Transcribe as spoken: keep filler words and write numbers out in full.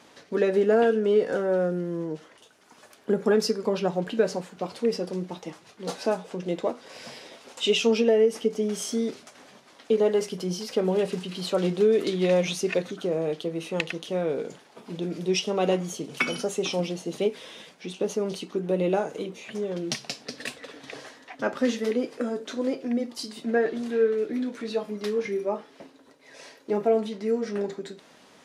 Vous l'avez là, mais euh, le problème c'est que quand je la remplis, bah, ça en fout partout et ça tombe par terre. Donc ça, faut que je nettoie. J'ai changé la laisse qui était ici et la laisse qui était ici, parce qu'Amaury a fait pipi sur les deux, et il y a je sais pas qui qui, a, qui avait fait un caca euh, de, de chien malade ici. Comme ça c'est changé, c'est fait. Juste passer mon petit coup de balai là, et puis euh, après je vais aller euh, tourner mes petites, ma, une, une ou plusieurs vidéos, je vais voir. Et en parlant de vidéos, je vous montre tout.